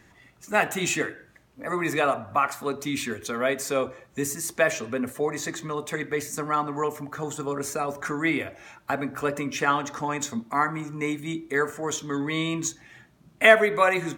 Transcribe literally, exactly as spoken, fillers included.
It's not a t-shirt. Everybody's got a box full of t-shirts, all right? So this is special. I've been to forty-six military bases around the world, from Kosovo to South Korea. I've been collecting challenge coins from Army, Navy, Air Force, Marines. Everybody who's